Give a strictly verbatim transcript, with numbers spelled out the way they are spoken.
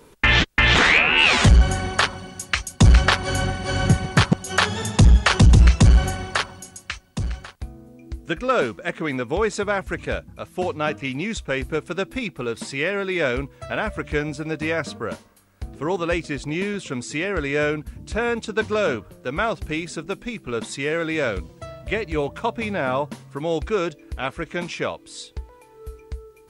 The Globe, echoing the voice of Africa, a fortnightly newspaper for the people of Sierra Leone and Africans in the diaspora. For all the latest news from Sierra Leone, turn to The Globe, the mouthpiece of the people of Sierra Leone. Get your copy now from all good African shops.